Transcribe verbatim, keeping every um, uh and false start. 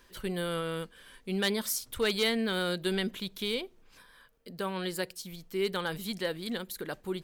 Être une, une manière citoyenne de m'impliquer dans les activités, dans la vie de la ville, hein, puisque la politique